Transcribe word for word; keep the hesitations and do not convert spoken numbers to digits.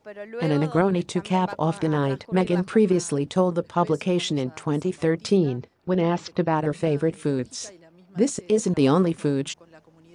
and a Negroni to cap off the night. Meghan previously told the publication in twenty thirteen, when asked about her favorite foods, "This isn't the only food